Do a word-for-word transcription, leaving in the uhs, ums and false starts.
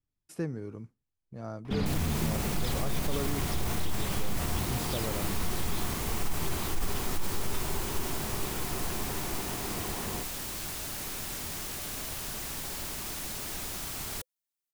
istemiyorum. Ya biraz aç kalabilir. Instagram'a.